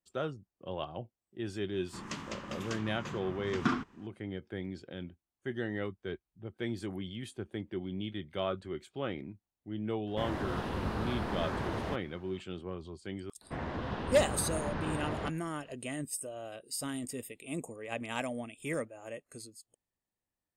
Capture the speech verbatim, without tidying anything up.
does allow is it is a very natural way of looking at things and figuring out that the things that we used to think that we needed God to explain, we no longer need God to explain. Evolution is one of those things. Yeah, so, I mean, I'm, I'm not against uh, scientific inquiry. I mean, I don't want to hear about it because it's